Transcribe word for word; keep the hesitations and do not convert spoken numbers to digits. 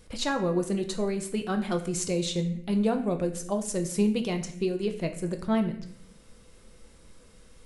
Peshawar was a notoriously unhealthy station, and young Roberts also soon began to feel the effects of the climate.